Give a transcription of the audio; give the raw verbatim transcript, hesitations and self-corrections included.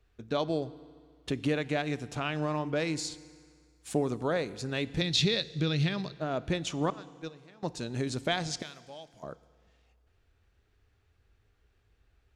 The double to get a guy, get the tying run on base for the Braves. And they pinch hit Billy Hamilton, uh, pinch run Billy Hamilton, who's the fastest guy in the ballpark.